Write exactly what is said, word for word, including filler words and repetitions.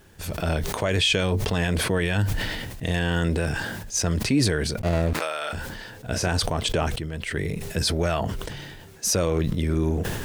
Uh, quite a show planned for you, and uh, some teasers of uh, a Sasquatch documentary as well. So you